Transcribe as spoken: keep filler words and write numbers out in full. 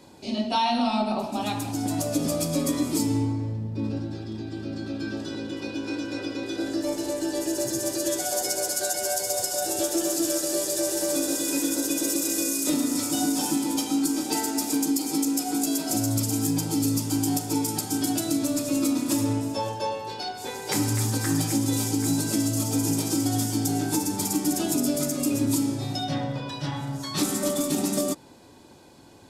in a dialogue of maracas.